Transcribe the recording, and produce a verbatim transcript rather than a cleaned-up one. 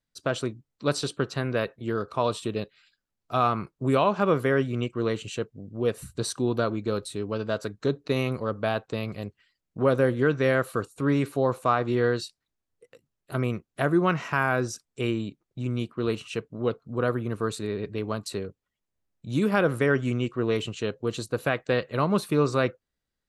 especially, let's just pretend that you're a college student. Um, we all have a very unique relationship with the school that we go to, whether that's a good thing or a bad thing. And whether you're there for three, four, five years, I mean, everyone has a unique relationship with whatever university they went to. You had a very unique relationship, which is the fact that it almost feels like